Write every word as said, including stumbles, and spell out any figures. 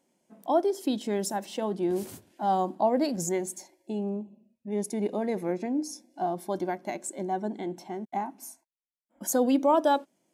All these features I've showed you um, already exist in Visual Studio earlier versions uh, for DirectX eleven and ten apps. So we brought up